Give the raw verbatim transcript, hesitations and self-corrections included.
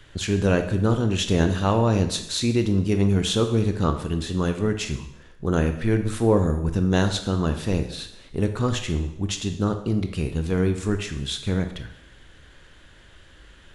True that I could not understand how I had succeeded in giving her so great a confidence in my virtue, when I appeared before her with a mask on my face, in a costume which did not indicate a very virtuous character.